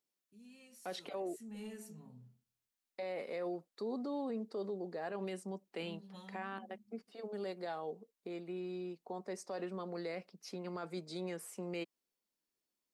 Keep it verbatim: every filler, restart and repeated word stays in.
Acho que Isso, é o, esse mesmo. é, é o Tudo em Todo Lugar ao Mesmo Tempo. Cara, Uhum. que filme legal. Ele conta a história de uma mulher que tinha uma vidinha assim